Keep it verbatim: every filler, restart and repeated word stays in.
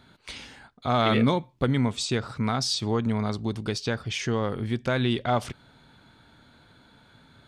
А, но помимо всех нас, сегодня у нас будет в гостях еще Виталий Африков.